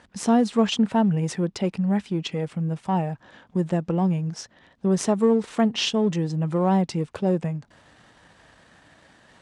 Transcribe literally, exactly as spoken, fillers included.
Besides Russian families who had taken refuge here from the fire with their belongings, there were several French soldiers in a variety of clothing.